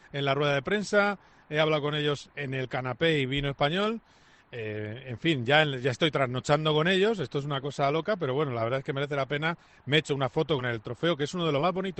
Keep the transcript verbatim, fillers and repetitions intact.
en la rueda de prensa, he hablado con ellos en el canapé y vino español. Eh, en fin, ya, ya estoy trasnochando con ellos. Esto es una cosa loca, pero bueno, la verdad es que merece la pena. Me he hecho una foto con el trofeo, que es uno de los más bonitos